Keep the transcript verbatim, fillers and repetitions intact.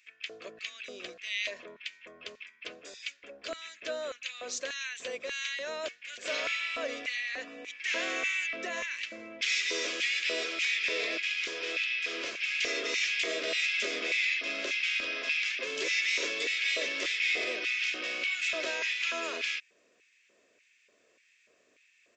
ここにいて混沌とした世界を覗いていたんだ。君君君君